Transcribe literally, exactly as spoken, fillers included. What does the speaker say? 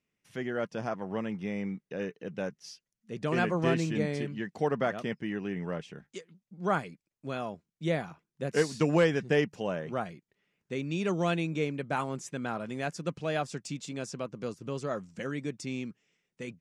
figure out to have a running game uh, that's they don't have a running game. To, your quarterback yep. can't be your leading rusher. Yeah, right. Well, yeah, that's it, the way that they play. Right. They need a running game to balance them out. I think that's what the playoffs are teaching us about the Bills. The Bills are a very good team. They